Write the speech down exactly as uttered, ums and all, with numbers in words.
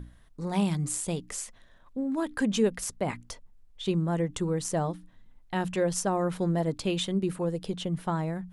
"Land sakes, what could you expect?" she muttered to herself, after a sorrowful meditation before the kitchen fire.